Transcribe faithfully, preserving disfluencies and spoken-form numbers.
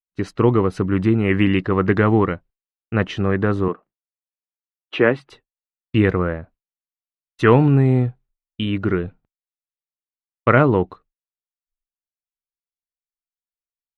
и строгого соблюдения Великого Договора. Ночной дозор. Часть первая. Темные игры. Пролог.